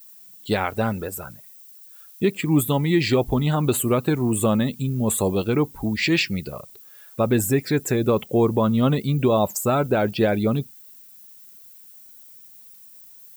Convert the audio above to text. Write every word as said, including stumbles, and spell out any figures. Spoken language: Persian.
گردن بزنه. یک روزنامه ژاپنی هم به صورت روزانه این مسابقه رو پوشش میداد و به ذکر تعداد قربانیان این دو افسر در جریان